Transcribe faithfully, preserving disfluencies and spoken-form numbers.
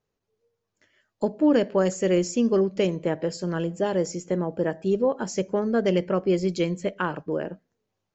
Oppure può essere il singolo utente a personalizzare il sistema operativo a seconda delle proprie esigenze hardware.